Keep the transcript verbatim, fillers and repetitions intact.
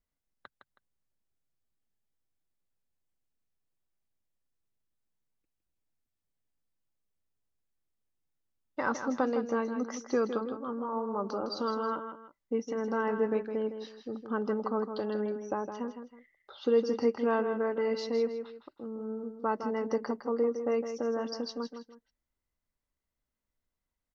Ya aslında ben eczacılık istiyordum ama olmadı. Sonra bir sene daha evde bekleyip şimdi pandemi Covid dönemiydi zaten. Bu süreci tekrar böyle yaşayıp ım, zaten evde kapalıyız ve ekstra ders çalışmak